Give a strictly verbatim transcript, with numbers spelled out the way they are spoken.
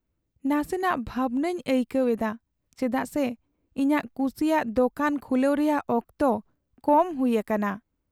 ᱱᱟᱥᱮᱱᱟᱜ ᱵᱷᱟᱵᱽᱱᱟᱧ ᱟᱹᱭᱠᱟᱹᱣ ᱮᱫᱟ ᱪᱮᱫᱟᱜ ᱥᱮ ᱤᱧᱟᱹᱜ ᱠᱩᱥᱤᱭᱟᱜ ᱫᱳᱠᱟᱱ ᱠᱷᱩᱞᱟᱹᱣ ᱨᱮᱭᱟᱜ ᱚᱠᱛᱚ ᱠᱚᱢ ᱦᱩᱭ ᱟᱠᱟᱱᱟ ᱾